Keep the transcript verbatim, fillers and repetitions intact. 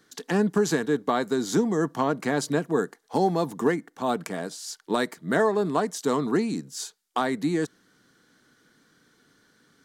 and presented by the Zoomer Podcast Network, home of great podcasts like Marilyn Lightstone Reads, Ideas...